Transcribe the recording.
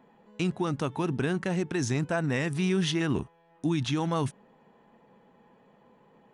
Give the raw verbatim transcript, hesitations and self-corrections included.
enquanto a cor branca representa a neve e o gelo. O idioma